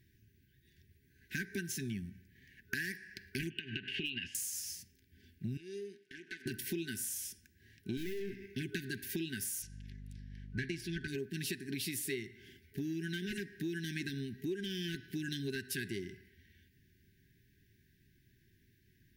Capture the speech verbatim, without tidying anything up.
happens in you. Act out of that fullness. Move out of that fullness. Live out of that fullness. That is what our Upanishad Rishis say. Purnamada Purnamidam Purnat Purnamudachyate.